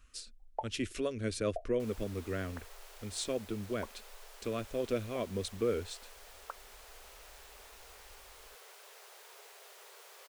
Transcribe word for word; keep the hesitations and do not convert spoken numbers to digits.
and she flung herself prone upon the ground, and sobbed and wept, till I thought her heart must burst.